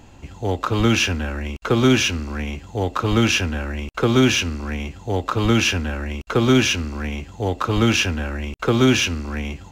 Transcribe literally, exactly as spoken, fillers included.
or collusionary, collusionary or collusionary, collusionary or collusionary, collusionary or collusionary, collusionary